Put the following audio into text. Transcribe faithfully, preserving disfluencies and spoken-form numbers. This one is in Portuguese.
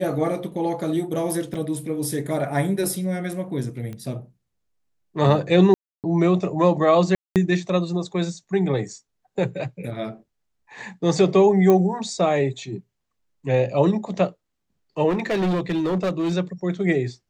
E agora tu coloca ali, o browser traduz para você. Cara, ainda assim não é a mesma coisa para mim, sabe? Aham, eu não, o meu, tra- o meu browser ele deixa traduzindo as coisas para o inglês. Aham. Então, se eu estou em algum site, é, a, único ta- a única língua que ele não traduz é para o português.